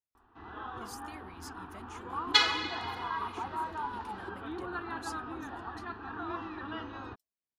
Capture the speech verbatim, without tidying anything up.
His theories eventually became the foundation for the economic democracy movement.